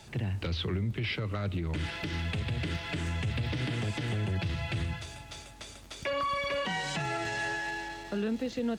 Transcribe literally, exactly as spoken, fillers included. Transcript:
Das Olympische Radio. Olympische Notizen.